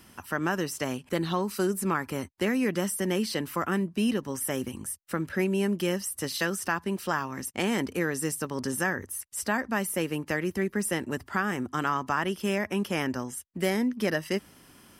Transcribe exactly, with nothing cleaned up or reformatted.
For Mother's Day, then Whole Foods Market. They're your destination for unbeatable savings. From premium gifts to show-stopping flowers and irresistible desserts. Start by saving thirty-three percent with Prime on all body care and candles. Then get a fifty